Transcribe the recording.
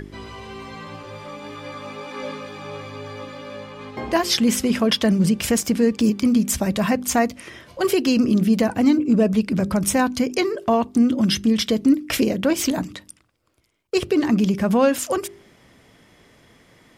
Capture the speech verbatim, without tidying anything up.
Das Schleswig-Holstein Musikfestival geht in die zweite Halbzeit und wir geben Ihnen wieder einen Überblick über Konzerte in Orten und Spielstätten quer durchs Land. Ich bin Angelika Wolf und